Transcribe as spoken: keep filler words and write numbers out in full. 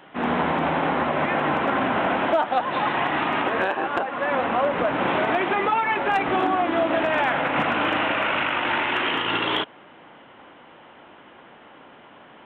There's a motorcycle one over there!